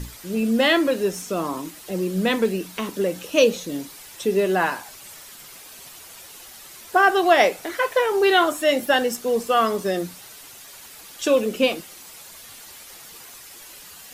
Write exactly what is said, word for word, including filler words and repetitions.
remember this song and remember the application to their lives. By the way, how come we don't sing Sunday school songs and children can't